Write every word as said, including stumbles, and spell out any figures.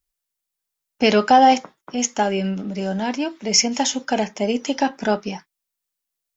Pero cada estadio embrionario presenta sus características propias.